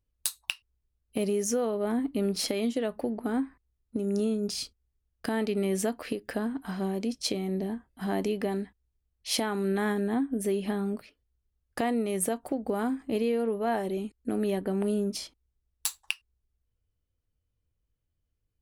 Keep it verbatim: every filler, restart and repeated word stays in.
Erizooba emigisha y'enjura kugwa ni mingi kandi neeza kuhika ahari kyenda ahari igana shaaha munaana z'eihangwe kandi neeza kugwa eri ey'orubaare n'omuyaga mwingi.